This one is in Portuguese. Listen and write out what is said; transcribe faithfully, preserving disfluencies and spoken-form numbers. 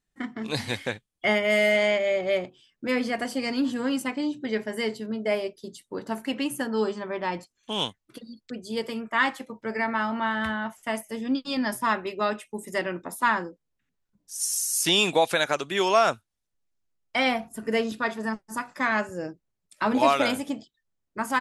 É... Meu, já tá chegando em junho, sabe o que a gente podia fazer? Eu tive uma ideia aqui, tipo, eu só fiquei pensando hoje, na verdade, Hum, que a gente podia tentar, tipo, programar uma festa junina, sabe? Igual, tipo, fizeram ano passado. sim, igual foi na casa do Bill lá? É, só que daí a gente pode fazer na nossa casa. A única diferença Bora. é que na sua